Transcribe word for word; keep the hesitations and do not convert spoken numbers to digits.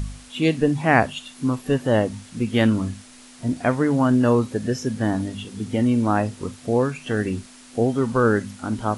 She had been hatched from a fifth egg to begin with, and everyone knows the disadvantage of beginning life with four sturdy, older birds on top